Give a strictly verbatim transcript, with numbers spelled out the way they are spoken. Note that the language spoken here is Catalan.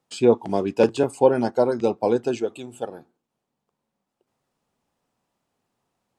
La construcció com a habitatge foren a càrrec del paleta Joaquim Ferrer.